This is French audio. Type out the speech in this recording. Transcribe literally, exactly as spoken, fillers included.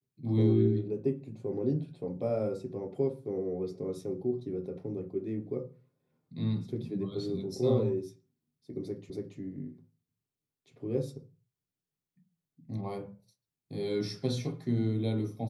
Oui, oui, Heu, oui. la tech, tu te formes en ligne, tu te formes pas c'est pas un prof en restant assis en cours qui va t'apprendre à coder ou quoi. Mmh. C'est toi qui fais des Ouais, projets ça dans doit ton être ça, coin hein. et c'est c'est comme ça que tu ça que tu tu progresses. Ouais. Heu, je suis pas sûr que là, le fran